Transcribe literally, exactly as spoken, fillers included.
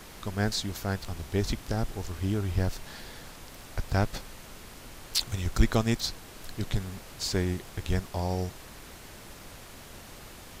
commands you find on the basic tab. Over here we have a tab. When you click on it, you can say again all